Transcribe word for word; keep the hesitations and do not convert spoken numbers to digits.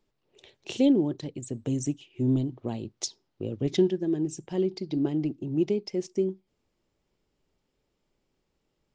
Clean water is a basic human right. We are written to the municipality demanding immediate testing